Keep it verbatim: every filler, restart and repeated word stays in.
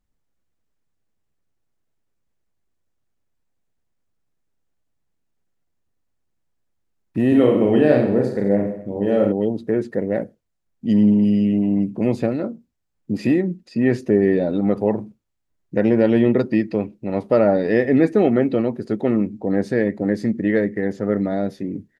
Sí, lo, lo voy a, lo voy a descargar, lo voy a, lo voy a buscar descargar. Y, ¿cómo se llama? Y sí, sí, este, a lo mejor darle, darle ahí un ratito, nada más para, eh, en este momento, ¿no? Que estoy con, con ese, con esa intriga de querer saber más y